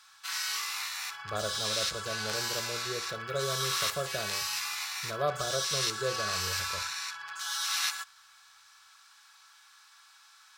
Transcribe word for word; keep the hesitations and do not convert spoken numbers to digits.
ભારતના વડાપ્રધાન નરેન્દ્ર મોદીએ ચંદ્રયાનની સફળતાને નવા ભારતનો વિજય ગણાવ્યો હતો.